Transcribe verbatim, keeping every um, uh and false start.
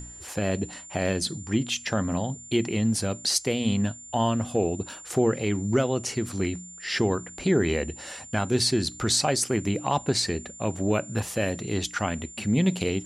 Fed has reached terminal, it ends up staying on hold for a relatively short period. Now, this is precisely the opposite of what the Fed is trying to communicate